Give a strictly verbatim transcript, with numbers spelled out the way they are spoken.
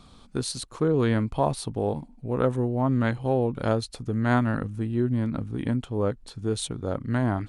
This is clearly impossible, whatever one may hold as to the manner of the union of the intellect to this or that man.